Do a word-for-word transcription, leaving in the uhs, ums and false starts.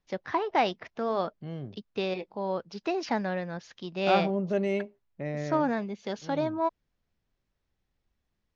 ちょ海外行くと、うん。行って、こう、自転車乗るの好きあ、で、本当に。そうえなんですよ。ー、うん。それも